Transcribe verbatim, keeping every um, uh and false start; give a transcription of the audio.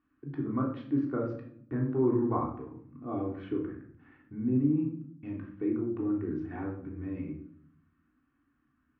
to the much-discussed tempo rubato of Chopin. Many and fatal blunders have been made.